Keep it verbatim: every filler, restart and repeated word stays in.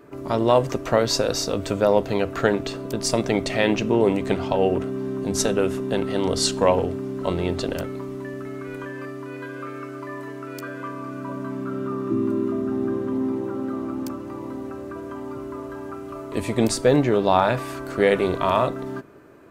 I love the process of developing a print. It's something tangible and you can hold instead of an endless scroll on the internet. If you can spend your life creating art,